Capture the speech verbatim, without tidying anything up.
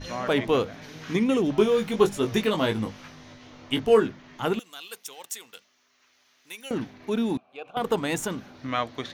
Pipe നിങ്ങൾ ഉപയോഗിക്കുമ്പോൾ ശ്രദ്ധിക്കണമായിരുന്നു. ഇപ്പോൾ അതിൽ നല്ല ചോർച്ചയുണ്ട്. നിങ്ങൾ ഒരു യഥാർത്ഥ മേസൺ